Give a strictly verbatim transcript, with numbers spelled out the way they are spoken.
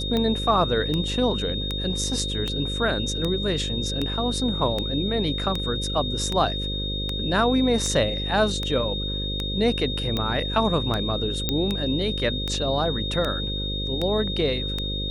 husband and father and children, and sisters and friends and relations and house and home and many comforts of this life. But now we may say, as Job, naked came I out of my mother's womb, and naked shall I return. The Lord gave,